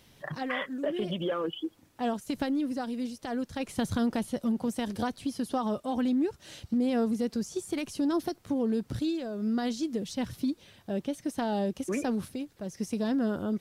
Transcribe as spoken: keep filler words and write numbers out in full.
Alors, Loumet, ça fait du bien aussi. Alors Stéphanie, vous arrivez juste à Lautrec, ça sera un, un concert gratuit ce soir euh, hors les murs, mais euh, vous êtes aussi sélectionnée en fait pour le prix euh, Magid Cherfi. Euh, qu'est-ce que ça, qu'est-ce oui. que ça vous fait? Parce que c'est quand même un, un